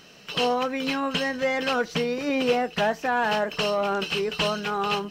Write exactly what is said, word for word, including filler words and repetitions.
Ovinho bebelo si e casar con pijonom.